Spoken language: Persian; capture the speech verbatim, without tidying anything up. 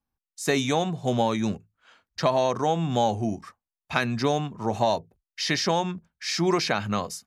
سیوم همایون، چهارم ماهور، پنجم رهاب، ششم شور و شهناز.